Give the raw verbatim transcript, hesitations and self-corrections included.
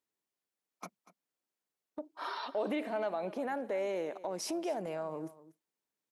어딜 가나 많긴 한데, 어, 신기하네요.